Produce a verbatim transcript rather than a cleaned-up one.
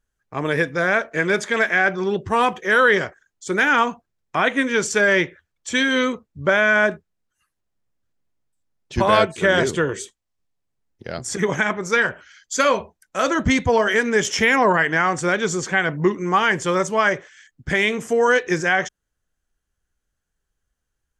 I'm going to hit that, and that's going to add the little prompt area. So now I can just say, two bad Too podcasters. Bad yeah. Let's see what happens there. So other people are in this channel right now, and so that just is kind of booting mine. So that's why paying for it is actually